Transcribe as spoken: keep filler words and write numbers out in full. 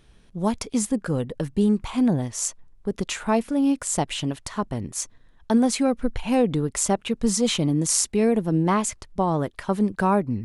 What is the good of being penniless, with the trifling exception of tuppence, unless you are prepared to accept your position in the spirit of a masked ball at Covent Garden?